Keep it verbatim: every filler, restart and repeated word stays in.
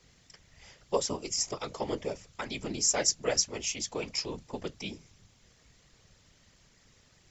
Also, it is not uncommon to have unevenly sized breasts when she is going through puberty.